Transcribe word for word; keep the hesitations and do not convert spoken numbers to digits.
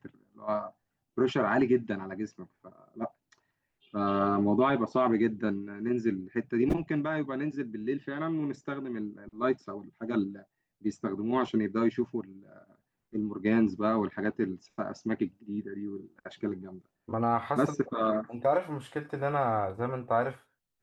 اللي هو بريشر عالي جدا على جسمك، فلا فالموضوع يبقى صعب جدا ننزل الحته دي. ممكن بقى يبقى ننزل بالليل فعلا ونستخدم اللايتس او الحاجه اللي بيستخدموها عشان يبداوا يشوفوا المرجانز بقى والحاجات الاسماك الجديده دي والاشكال الجامده. ما انا بس حاسس. ف انت عارف مشكلتي ان انا زي ما انت عارف